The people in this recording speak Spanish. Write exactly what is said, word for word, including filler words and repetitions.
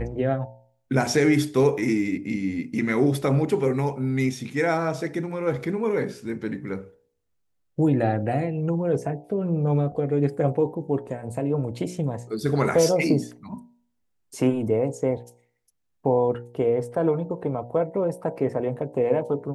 llevan. Las he visto y, y, y me gustan mucho, pero no, ni siquiera sé qué número es. ¿Qué número es de película? Uy, la verdad, el número exacto no me acuerdo yo tampoco porque han salido muchísimas. Entonces como las Pero sí, seis, ¿no? sí, debe ser. Porque esta, lo único que me acuerdo, esta que salió en cartelera fue